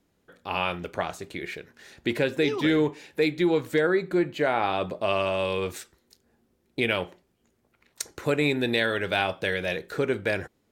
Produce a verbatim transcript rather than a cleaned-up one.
on the prosecution, because they really? do they do a very good job of, you know, putting the narrative out there that it could have been